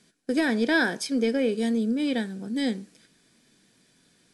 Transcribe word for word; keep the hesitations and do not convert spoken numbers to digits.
그게 아니라 지금 내가 얘기하는 인맥이라는 거는